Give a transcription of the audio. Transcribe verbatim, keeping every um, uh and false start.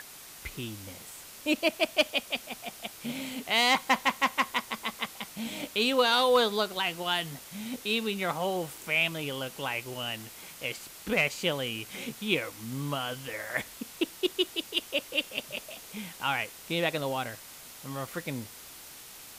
penis. You always look like one. Even your whole family look like one. Especially your mother. Alright, get me back in the water. I'm a freaking